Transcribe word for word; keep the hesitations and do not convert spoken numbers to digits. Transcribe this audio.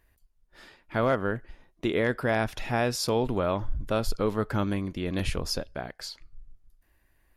However, the aircraft has sold well, thus overcoming the initial setbacks.